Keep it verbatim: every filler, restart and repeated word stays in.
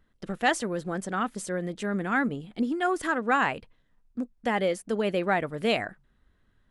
The professor was once an officer in the German army, and he knows how to ride. That is, the way they ride over there.